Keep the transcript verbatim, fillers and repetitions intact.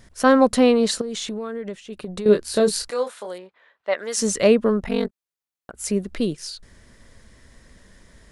Simultaneously, she wondered if she could do it so skillfully that Missus Abram Panty would not see the piece.